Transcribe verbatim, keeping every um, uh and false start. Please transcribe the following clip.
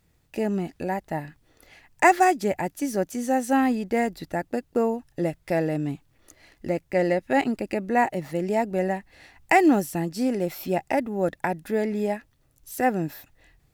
keme la ta. Eva dze atizɔti zazã yi ɖe dutakpekpewo le kele me. Le kele ƒe ŋkeke bla evelia gbe la, enɔ zã dzi le fia Edward adrelia seventh